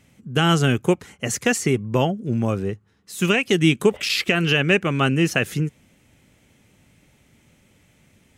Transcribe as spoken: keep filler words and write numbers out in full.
dans un couple, est-ce que c'est bon ou mauvais? C'est vrai qu'il y a des couples qui chicanent jamais, puis à un moment donné, ça finit.